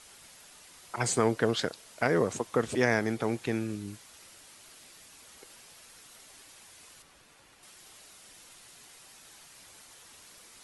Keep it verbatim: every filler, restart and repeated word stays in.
حاسس ان أنا ممكن امشي. ايوه فكر فيها، يعني انت ممكن.